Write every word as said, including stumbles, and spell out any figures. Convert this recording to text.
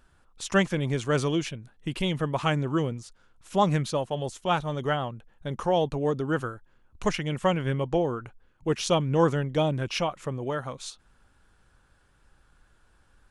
Strengthening his resolution, he came from behind the ruins, flung himself almost flat on the ground, and crawled toward the river, pushing in front of him a board, which some northern gun had shot from the warehouse.